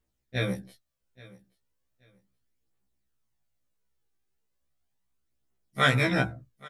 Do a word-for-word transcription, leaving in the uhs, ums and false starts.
Evet. Aynen öyle.